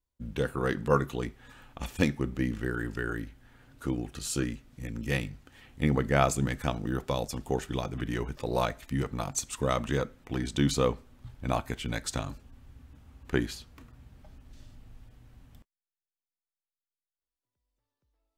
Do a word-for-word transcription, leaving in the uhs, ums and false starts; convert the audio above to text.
decorate vertically, I think would be very, very cool to see in game. Anyway, guys, leave me a comment with your thoughts. And of course, if you like the video, hit the like. If you have not subscribed yet, please do so. And I'll catch you next time. Peace.